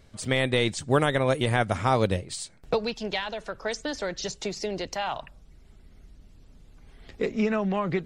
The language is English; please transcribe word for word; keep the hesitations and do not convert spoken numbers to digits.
mandates, we're not going to let you have the holidays. But we can gather for Christmas, or it's just too soon to tell? You know, Margaret,